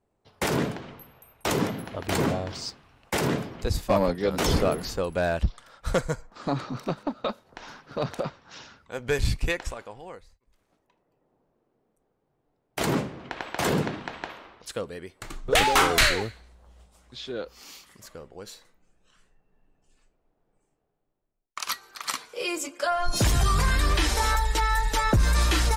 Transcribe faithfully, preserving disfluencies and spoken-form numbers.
I'll be your boss. This fucking gun sucks so bad. That bitch kicks like a horse. Let's go, baby. Good shit. Let's go, boys. Easy go.